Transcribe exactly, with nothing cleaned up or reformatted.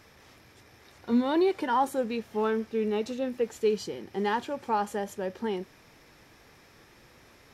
Ammonia can also be formed through nitrogen fixation, a natural process by plants